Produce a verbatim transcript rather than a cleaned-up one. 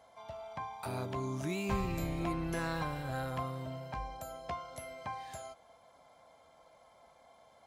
I believe now.